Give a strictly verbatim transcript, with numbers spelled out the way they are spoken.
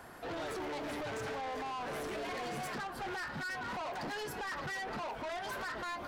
To the next place to wear a mask. It's come from Matt Hancock. Who is Matt Hancock? Where is Matt Hancock?